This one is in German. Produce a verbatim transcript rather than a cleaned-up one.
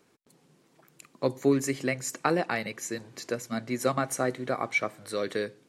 Obwohl sich längst alle einig sind, dass man die Sommerzeit wieder abschaffen sollte.